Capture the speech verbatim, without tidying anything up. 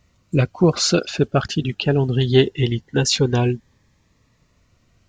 La course fait partie du calendrier élite national.